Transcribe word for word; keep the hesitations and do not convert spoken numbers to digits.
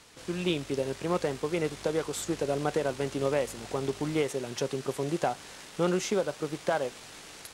Più limpida nel primo tempo viene tuttavia costruita dal Matera al ventinovesimo, quando Pugliese, lanciato in profondità, non riusciva ad approfittare